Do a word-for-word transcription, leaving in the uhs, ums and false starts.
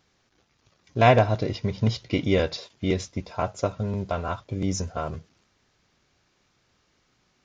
Leider hatte ich mich nicht geirrt, wie es die Tatsachen danach bewiesen haben.